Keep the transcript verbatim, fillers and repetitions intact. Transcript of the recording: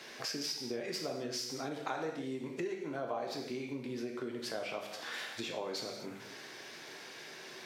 Marxisten, der Islamisten, eigentlich alle, die in irgendeiner Weise gegen diese Königsherrschaft sich äußerten.